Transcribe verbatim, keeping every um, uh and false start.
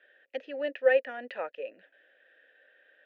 And he went right on talking.